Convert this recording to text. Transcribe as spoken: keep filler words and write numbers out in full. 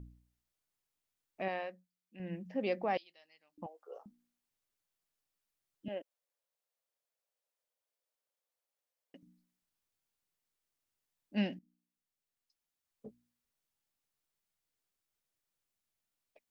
呃，嗯，特别怪异的那种风格。嗯。嗯。